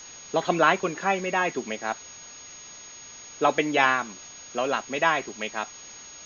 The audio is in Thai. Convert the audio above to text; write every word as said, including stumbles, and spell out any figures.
เราทำร้ายคนไข้ไม่ได้ถูกไหมครับเราเป็นยามเราหลับไม่ได้ถูกไหมครับ